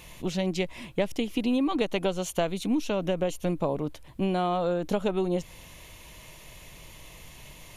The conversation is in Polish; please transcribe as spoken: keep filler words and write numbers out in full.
w urzędzie. Ja w tej chwili nie mogę tego zostawić, muszę odebrać ten poród. No, trochę był nie...